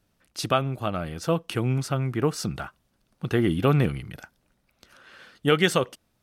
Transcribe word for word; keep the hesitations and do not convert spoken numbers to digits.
지방 관아에서 경상비로 쓴다. 뭐 되게 이런 내용입니다. 여기서